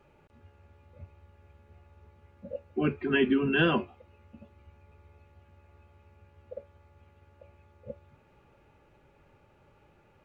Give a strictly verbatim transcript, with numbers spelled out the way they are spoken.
What can I do now?